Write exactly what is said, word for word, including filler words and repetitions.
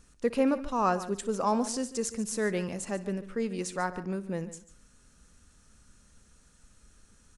There came a pause which was almost as disconcerting as had been the previous rapid movements.